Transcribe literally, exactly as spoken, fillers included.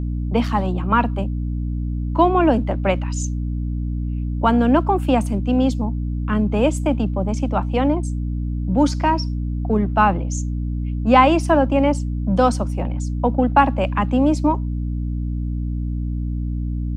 deja de llamarte, ¿cómo lo interpretas? Cuando no confías en ti mismo, ante este tipo de situaciones, buscas culpables. Y ahí solo tienes dos opciones, o culparte a ti mismo